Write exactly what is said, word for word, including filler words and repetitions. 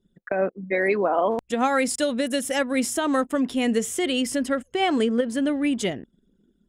very well. Johari still visits every summer from Kansas City since her family lives in the region.